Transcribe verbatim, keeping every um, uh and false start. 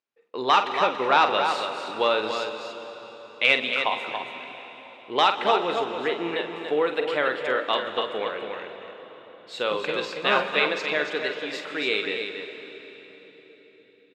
Latka Gravas was Andy Kaufman. Latka was written for the character of the Foreigner. So okay, this okay. now famous character that he's created